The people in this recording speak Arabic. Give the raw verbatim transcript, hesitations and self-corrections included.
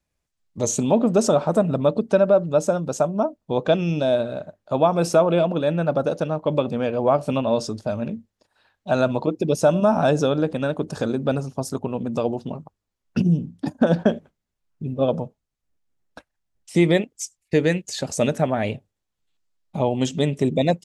بس الموقف ده صراحة لما كنت انا بقى مثلا بسمع، هو كان آه، هو عمل استدعاء ولي امر لان انا بدأت ان انا اكبر دماغي، هو عارف ان انا قاصد، فاهماني؟ انا لما كنت بسمع عايز اقول لك ان انا كنت خليت بنات الفصل كلهم يتضربوا في مرة. يتضربوا. في بنت في بنت شخصنتها معايا، او مش بنت البنات.